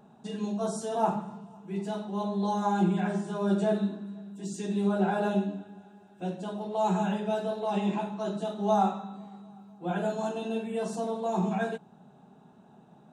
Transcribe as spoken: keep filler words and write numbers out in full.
المقصرة بتقوى الله عز وجل في السر والعلن. فاتقوا الله عباد الله حق التقوى، واعلموا أن النبي صلى الله عليه وسلم